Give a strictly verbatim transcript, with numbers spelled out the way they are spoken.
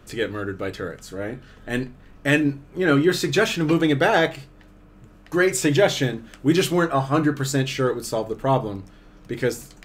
to get murdered by turrets, right? And and you know, your suggestion of moving it back, great suggestion. We just weren't a hundred percent sure it would solve the problem because